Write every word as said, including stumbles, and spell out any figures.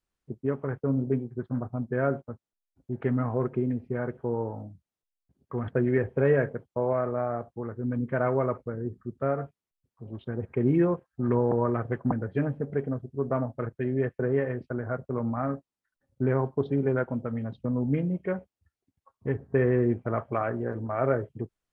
que si ofrece unos vínculos que son bastante altos, y qué mejor que iniciar con, con esta lluvia estrella que toda la población de Nicaragua la puede disfrutar con sus seres queridos. Lo, las recomendaciones siempre que nosotros damos para esta lluvia estrella es alejarse lo más lejos posible de la contaminación lumínica, este, irse a la playa, el mar, a disfrutar